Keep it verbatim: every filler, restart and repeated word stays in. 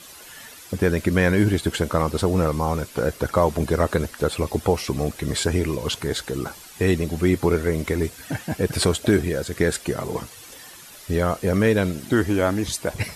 Ja tietenkin meidän yhdistyksen kannalta se unelma on, että, että kaupunkirakenne pitäisi olla kuin possumunkki, missä hillo olisi keskellä. Ei niin kuin Viipurin rinkeli, että se olisi tyhjää se keskialue. Ja, ja meidän... Tyhjää mistä?